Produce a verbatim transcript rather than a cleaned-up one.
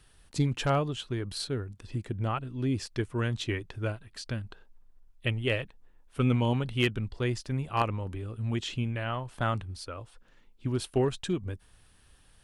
It seemed childishly absurd that he could not at least differentiate to that extent. And yet, from the moment he had been placed in the automobile in which he now found himself, he was forced to admit